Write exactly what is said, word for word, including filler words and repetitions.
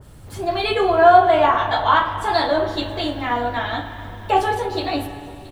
ฉันยังไม่ได้ดูเริ่มเลยอะแต่ว่าฉันเริ่มคิดตีมงานแล้วนะแกช่วยฉันคิดหน่อย